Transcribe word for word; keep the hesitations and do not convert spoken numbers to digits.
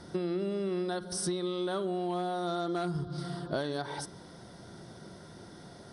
النفس اللوامة أيحسب